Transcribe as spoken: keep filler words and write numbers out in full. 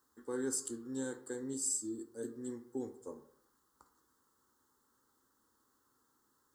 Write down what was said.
повестки дня комиссии одним пунктом.